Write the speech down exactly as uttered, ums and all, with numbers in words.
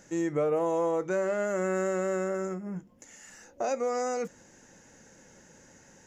ای برادر ابوالفضل